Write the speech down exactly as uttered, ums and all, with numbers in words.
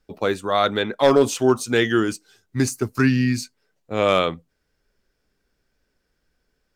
plays Rodman. Arnold Schwarzenegger is Mister Freeze. Um,